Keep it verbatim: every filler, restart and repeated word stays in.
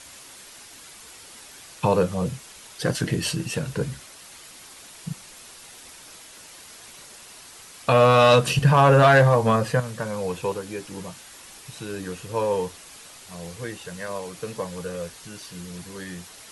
好的，好的，下次可以试一下。对，呃，其他的爱好吗？像刚刚我说的阅读嘛，就是有时候啊，我会想要增广我的知识，我就会